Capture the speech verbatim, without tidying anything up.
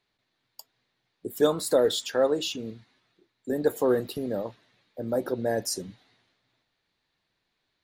The film stars Charlie Sheen, Linda Fiorentino, and Michael Madsen.